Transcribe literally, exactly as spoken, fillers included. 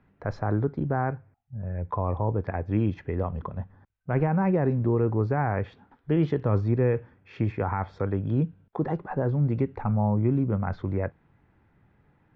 تسلطی بر کارها به تدریج پیدا میکنه. وگرنه اگر این دوره گذشت، به ویژه تا زیر شش یا هفت سالگی، کودک بعد از اون دیگه تمایلی به مسئولیت